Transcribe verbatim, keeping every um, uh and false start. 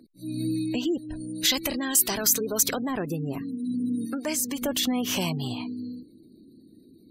há í pé. Šetrná starostlivosť od narodenia. Bez zbytočnej chémie.